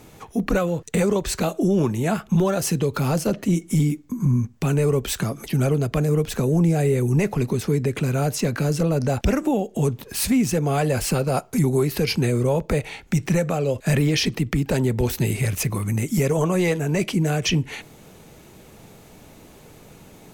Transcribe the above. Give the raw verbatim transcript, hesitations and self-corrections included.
Upravo Europska unija mora se dokazati i paneuropska, međunarodna paneuropska unija je u nekoliko svojih deklaracija kazala da prvo od svih zemalja sada jugoistočne Europe bi trebalo riješiti pitanje Bosne i Hercegovine, jer ono je na neki način